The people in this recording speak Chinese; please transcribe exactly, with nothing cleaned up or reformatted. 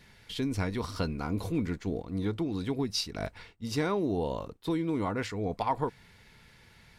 身材就很难控制住，你的肚子就会起来。以前我做运动员的时候，我八块